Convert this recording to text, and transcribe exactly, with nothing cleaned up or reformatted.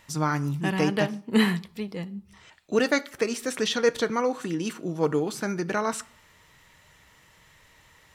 zvání. Vítejte. Ráda. Dobrý den. Úryvek, který jste slyšeli před malou chvílí v úvodu, jsem vybrala z